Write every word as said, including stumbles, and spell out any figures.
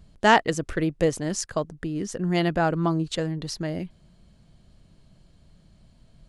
That is a pretty business, called the bees, and ran about among each other in dismay.